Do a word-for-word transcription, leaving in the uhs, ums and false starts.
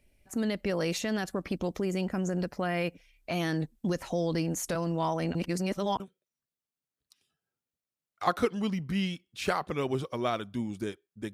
manipulation. That's where people pleasing comes into play, and withholding, stonewalling, and using it the law. I couldn't really be chopping up with a lot of dudes that that